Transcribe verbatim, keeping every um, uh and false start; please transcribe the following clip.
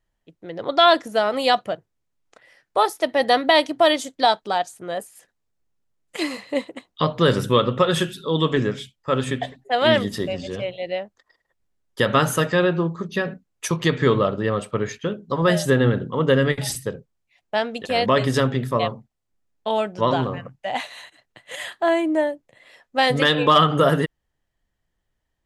Gitmedim. O dağ kızağını yapın. Boztepe'den belki paraşütle atlarsınız. Atlarız bu arada. Paraşüt olabilir. Paraşüt Sever ilgi misin böyle çekici. şeyleri? Ya ben Sakarya'da okurken çok yapıyorlardı yamaç paraşütü. Ama ben hiç Evet. denemedim. Ama denemek isterim. Ben bir Yani kere bungee jumping denedim. falan. Ordu'da hem Valla. de. Aynen. Bence şey Membanda